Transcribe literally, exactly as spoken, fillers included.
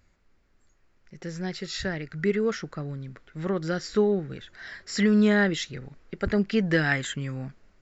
Это значит, шарик берешь у кого-нибудь, в рот засовываешь, слюнявишь его и потом кидаешь в него.